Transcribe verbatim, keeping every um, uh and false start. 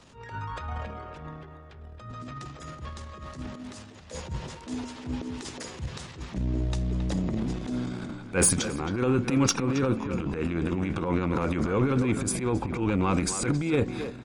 Pesnička nagrada Timočka lira koju dodeljuje drugi program Radio Beograda i Festival kulture mladih Srbije